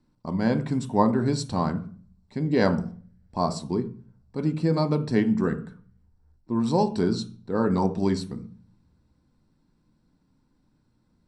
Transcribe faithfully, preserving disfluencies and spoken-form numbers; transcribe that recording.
A man can squander his time, can gamble, possibly, but he cannot obtain drink. The result is there are no policemen.